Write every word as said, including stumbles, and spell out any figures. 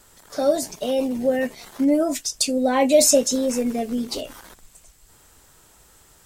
closed and were moved to larger cities in the region.